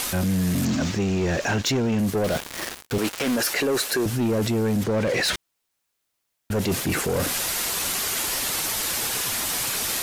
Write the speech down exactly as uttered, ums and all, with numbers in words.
um, the uh, Algerian border. So we came as close to the Algerian border as we ever did before.